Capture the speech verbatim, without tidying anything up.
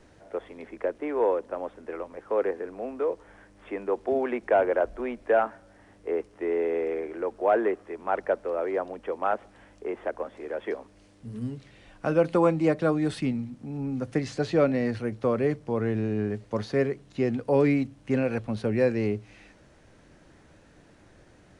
significativo, estamos entre los mejores del mundo, siendo pública, gratuita, este, lo cual este, marca todavía mucho más esa consideración. Uh-huh. Alberto, buen día. Claudio Sin. Felicitaciones, rector, eh, por, el, por ser quien hoy tiene la responsabilidad de